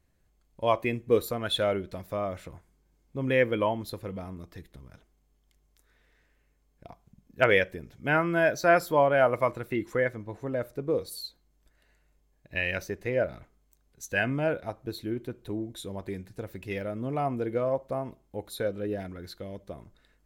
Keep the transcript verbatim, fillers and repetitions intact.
Och att inte bussarna kör utanför så. De lever väl om så förbannat, tyckte de väl. Ja, jag vet inte. Men så här svarar i alla fall trafikchefen på Skellefteå buss. Jag citerar. Stämmer att beslutet togs om att inte trafikera Norlandergatan och Södra Järnvägsgatan